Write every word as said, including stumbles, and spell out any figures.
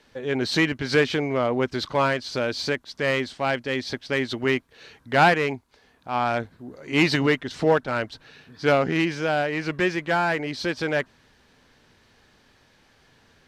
in a seated position uh, with his clients uh, six days, five days, six days a week, guiding. Uh, easy week is four times. So he's uh, he's a busy guy, and he sits in that